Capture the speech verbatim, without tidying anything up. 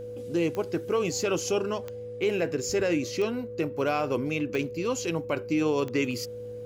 de Deportes Provincial Osorno en la tercera división, temporada dos mil veintidós, en un partido de visita.